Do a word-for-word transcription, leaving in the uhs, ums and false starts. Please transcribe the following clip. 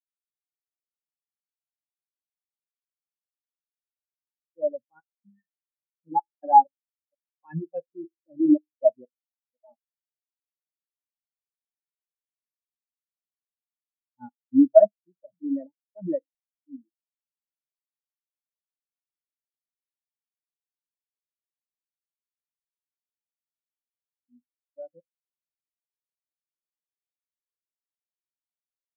पानीपत की पहली लड़ाई का भी बताओ। हाँ, पानीपत की पहली लड़ाई कब लड़ी? हम्म, क्या थे?